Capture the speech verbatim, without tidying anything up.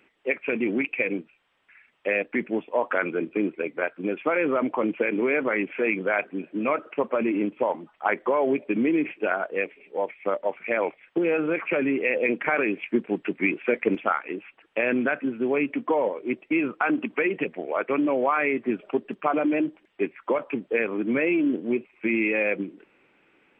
actually weakens uh, people's organs and things like that. And as far as I'm concerned, whoever is saying that is not properly informed. I go with the Minister of of, uh, of Health, who has actually uh, encouraged people to be circumcised, and that is the way to go. It is undebatable. I don't know why it is put to Parliament. It's got to uh, remain with the um,